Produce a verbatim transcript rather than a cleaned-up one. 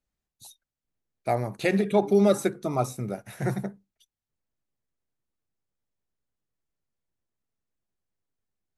Tamam. Kendi topuğuma sıktım aslında.